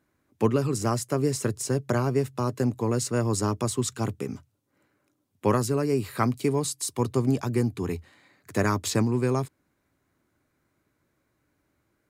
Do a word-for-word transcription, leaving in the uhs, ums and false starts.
Podlehl zástavě srdce právě v pátém kole svého zápasu s Karpim. Porazila jej chamtivost sportovní agentury, která přemluvila